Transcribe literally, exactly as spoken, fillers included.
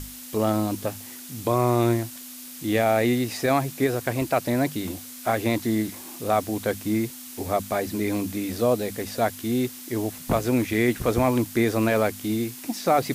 planta, banha. E aí isso é uma riqueza que a gente tá tendo aqui. A gente labuta aqui, o rapaz mesmo diz, ó, Deca, isso aqui, eu vou fazer um jeito, fazer uma limpeza nela aqui. Quem sabe se